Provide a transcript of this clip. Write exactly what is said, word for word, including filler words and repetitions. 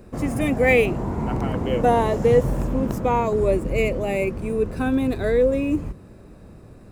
She's doing great. Uh-huh, good. But this food spot was it. Like, you would come in early